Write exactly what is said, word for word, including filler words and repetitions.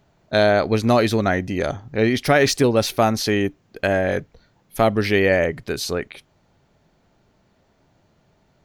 uh, was not his own idea. He's trying to steal this fancy uh, Fabergé egg that's like